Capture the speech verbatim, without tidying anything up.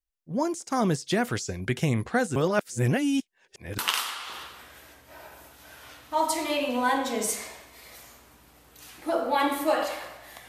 Once Thomas Jefferson became president, alternating lunges. Put one foot